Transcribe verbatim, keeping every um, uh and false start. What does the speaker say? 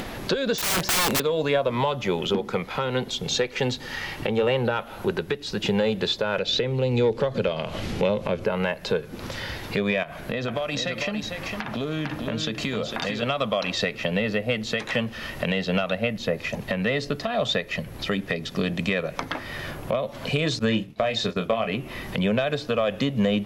Do the same thing with all the other modules or components and sections, and you'll end up with the bits that you need to start assembling your crocodile. Well, I've done that too. Here we are. There's a body, there's section, a body section, glued, glued and, secure. and secure. There's another body section, there's a head section, and there's another head section. And there's the tail section, three pegs glued together. Well, here's the base of the body, and you'll notice that I did need